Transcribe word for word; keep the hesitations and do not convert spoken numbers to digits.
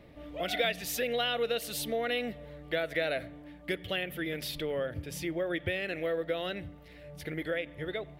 I want you guys to sing loud with us this morning. God's got a good plan for you in store to see where we've been and where we're going. It's going to be great. Here we go.